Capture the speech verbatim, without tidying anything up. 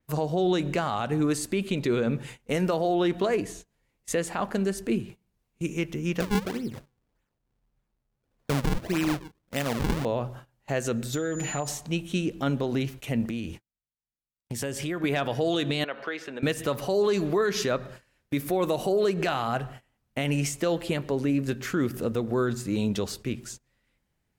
the holy God who is speaking to him in the holy place. He says, how can this be? He, it, he doesn't believe it. He and has observed how sneaky unbelief can be. He says, here we have a holy man, a priest in the midst of holy worship before the holy God, and he still can't believe the truth of the words the angel speaks.